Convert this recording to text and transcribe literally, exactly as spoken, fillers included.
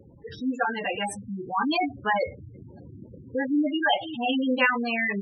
shoes on it, I guess, if you want it, but they're going to be like hanging down there and